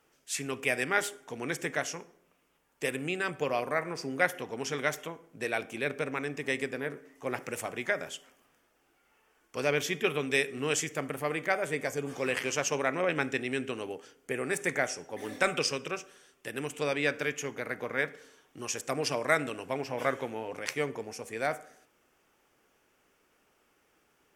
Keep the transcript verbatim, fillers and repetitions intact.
sino que además, como en este caso, terminan por ahorrarnos un gasto, como es el gasto del alquiler permanente que hay que tener con las prefabricadas. Puede haber sitios donde no existan prefabricadas y hay que hacer un colegio, esa es obra nueva y mantenimiento nuevo. Pero en este caso, como en tantos otros, tenemos todavía trecho que recorrer, nos estamos ahorrando, nos vamos a ahorrar como región, como sociedad,